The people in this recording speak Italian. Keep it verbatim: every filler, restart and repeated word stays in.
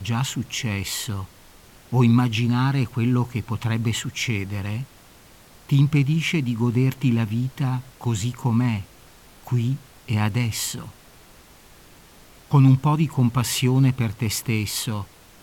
già successo o immaginare quello che potrebbe succedere ti impedisce di goderti la vita così com'è, qui e adesso. Con un po' di compassione per te stesso